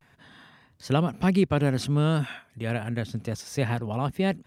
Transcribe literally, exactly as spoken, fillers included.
Selamat pagi pada anda semua. Diharap anda sentiasa sihat walafiat